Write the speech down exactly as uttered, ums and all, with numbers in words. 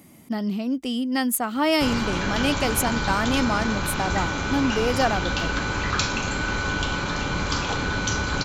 ನನ್ ಹೆಂಡ್ತಿ ನನ್ ಸಹಾಯ ಇಲ್ದೇ ಮನೆ ಕೆಲ್ಸನ್ ತಾನೇ ಮಾಡ್ ಮುಗಿಸ್ದಾಗ ನಂಗ್ ಬೇಜಾರಾಗುತ್ತೆ.